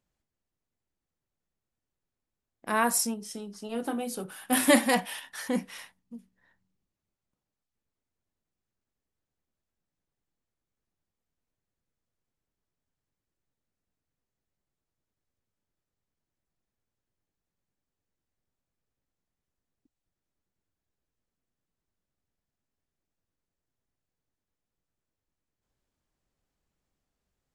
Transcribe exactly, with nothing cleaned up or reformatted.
Ah, sim, sim, sim, eu também sou.